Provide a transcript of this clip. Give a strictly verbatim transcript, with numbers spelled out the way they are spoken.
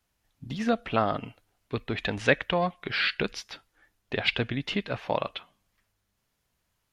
Dieser Plan wird durch den Sektor gestützt, der Stabilität erfordert.